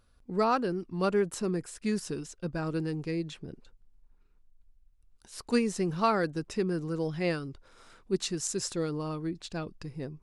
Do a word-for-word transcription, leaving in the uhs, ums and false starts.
Rawdon muttered some excuses about an engagement, squeezing hard the timid little hand which his sister-in-law reached out to him.